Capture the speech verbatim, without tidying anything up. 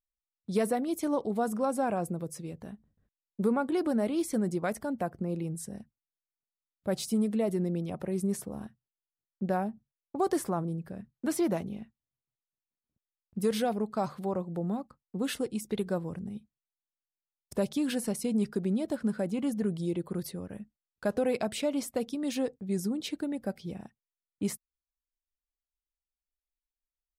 Я заметила, у вас глаза разного цвета. Вы могли бы на рейсе надевать контактные линзы. Почти не глядя на меня, произнесла. Да, вот и славненько. До свидания. Держа в руках ворох бумаг, вышла из переговорной. В таких же соседних кабинетах находились другие рекрутеры, которые общались с такими же везунчиками, как я. И